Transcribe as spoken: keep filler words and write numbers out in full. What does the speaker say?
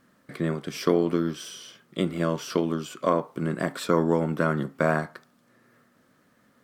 Checking in with the shoulders. Inhale, shoulders up, and then exhale, roll them down your back.